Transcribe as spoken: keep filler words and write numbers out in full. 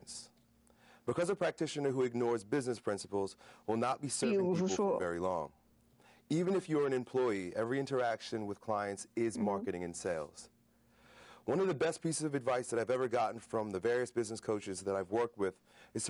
Because a practitioner who ignores business principles will not be serving people for very long. Even if you're an employee, every interaction with clients is marketing and sales. One of the best pieces of advice that I've ever gotten from the various business coaches that I've worked with is to